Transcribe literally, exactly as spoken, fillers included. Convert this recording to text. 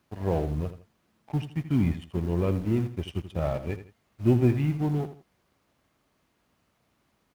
Rom costituiscono l'ambiente sociale dove vivono